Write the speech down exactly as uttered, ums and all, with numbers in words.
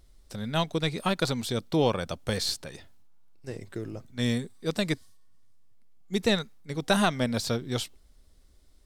niin ne on kuitenkin aika semmoisia tuoreita pestejä. Niin, kyllä. Niin jotenkin, miten niin kuin tähän mennessä, jos